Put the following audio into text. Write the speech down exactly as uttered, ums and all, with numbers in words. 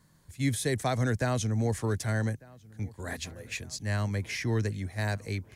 If you've saved five hundred thousand dollars or more for retirement, congratulations. Now make sure that you have a